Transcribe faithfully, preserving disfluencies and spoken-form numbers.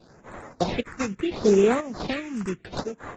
Effectivité, c'est l'ensemble de tout ça.